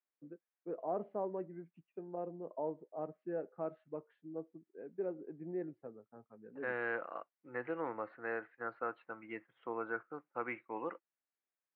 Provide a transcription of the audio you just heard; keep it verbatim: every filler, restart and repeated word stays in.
Böyle arsa alma gibi bir fikrin var mı? Al, arsaya karşı bakışın nasıl? E, biraz dinleyelim senden kankam ya. Ne diyorsun? Ee, a- neden olmasın, eğer finansal açıdan bir getirisi olacaksa tabii ki olur.